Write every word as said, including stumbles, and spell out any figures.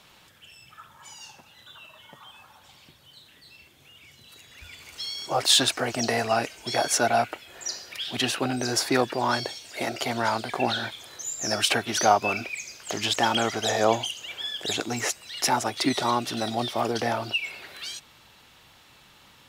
Well, it's just breaking daylight. We got set up. We just went into this field blind and came around the corner, and there was turkeys gobbling. They're just down over the hill. There's at least, sounds like two toms and then one farther down.